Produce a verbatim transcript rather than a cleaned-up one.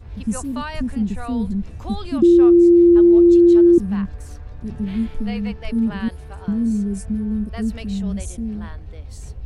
Keep your fire controlled, call your shots, and watch each other's backs. They think they planned for us. Let's make sure they didn't plan this.